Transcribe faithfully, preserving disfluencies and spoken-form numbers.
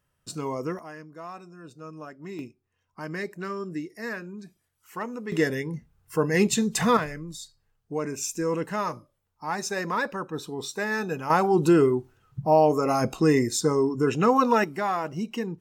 There is no other. I am God, and there is none like me. I make known the end from the beginning, from ancient times, what is still to come. I say my purpose will stand, and I will do all that I please. So there's no one like God. He can